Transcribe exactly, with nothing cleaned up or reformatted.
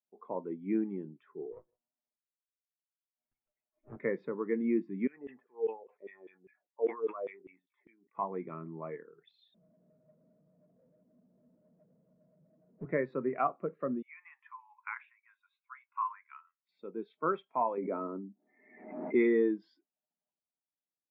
we'll call the union tool. Okay, so we're going to use the union tool and overlay these two polygon layers. Okay, so the output from the union tool actually gives us three polygons. So this first polygon is